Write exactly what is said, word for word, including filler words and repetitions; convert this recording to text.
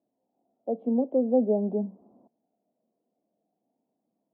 Почему тут за деньги?